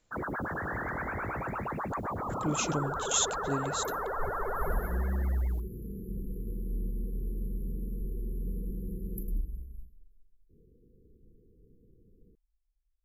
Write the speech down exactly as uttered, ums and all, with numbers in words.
включи романтический плейлист.